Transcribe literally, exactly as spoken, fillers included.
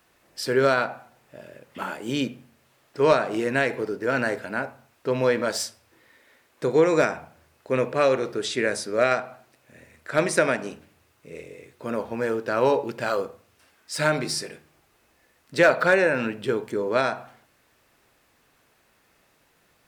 それはまあいいとは言えないことではないかなと思います。ところがこのパウロとシラスは神様にこの褒め歌を歌う、賛美する。じゃあ彼らの状況は